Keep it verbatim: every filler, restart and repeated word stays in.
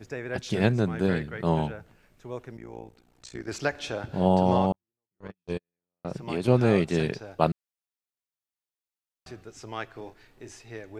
같긴 했는데 어. 어, 네. 예전에 이제 만